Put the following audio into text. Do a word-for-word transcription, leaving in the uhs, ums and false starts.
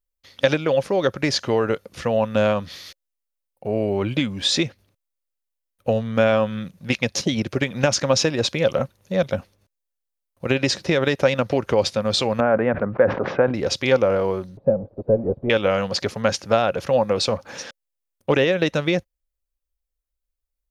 Eller det låg en fråga på Discord från eh, och Lucy om eh, vilken tid på dygn, när ska man sälja spelare egentligen? Och det diskuterade vi lite här innan podcasten och så, när är det egentligen bäst att sälja spelare och sämst att sälja spelare om man ska få mest värde från det och så. Och det är en liten vet